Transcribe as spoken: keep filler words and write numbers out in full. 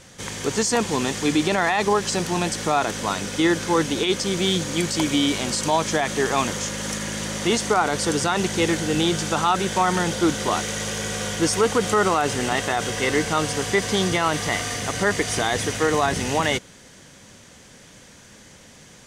With this implement, we begin our AgWorks Implements product line, geared toward the A T V, U T V, and small tractor owners. These products are designed to cater to the needs of the hobby farmer and food plot. This liquid fertilizer knife applicator comes with a fifteen gallon tank, a perfect size for fertilizing one acre.